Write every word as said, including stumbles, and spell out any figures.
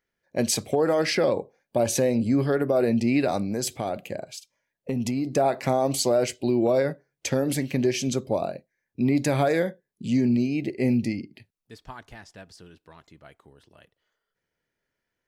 And support our show by saying you heard about Indeed on this podcast. Indeed.com slash Blue Wire. Terms and conditions apply. Need to hire? You need Indeed. This podcast episode is brought to you by Coors Light.